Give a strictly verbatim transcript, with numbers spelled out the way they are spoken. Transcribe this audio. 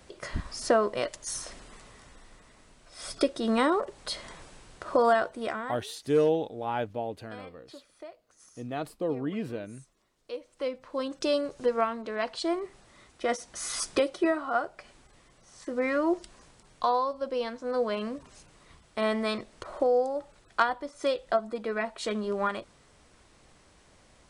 so it's sticking out. Pull out the eye. Are still live ball turnovers. And to fix, and that's the reason. If they're pointing the wrong direction, just stick your hook through all the bands in the wings and then pull opposite of the direction you want it.